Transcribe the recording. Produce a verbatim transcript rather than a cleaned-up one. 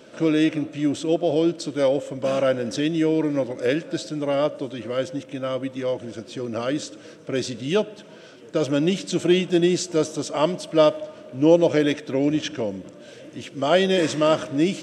Kollegen Pius Oberholzer, der offenbar einen Senioren- oder Ältestenrat, oder ich weiß nicht genau, wie die Organisation heißt, präsidiert, dass man nicht zufrieden ist, dass das Amtsblatt nur noch elektronisch kommt. Ich meine, es macht nicht